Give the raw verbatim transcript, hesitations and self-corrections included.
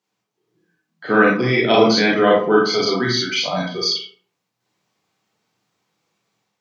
Currently, Alexandrov works as a research scientist.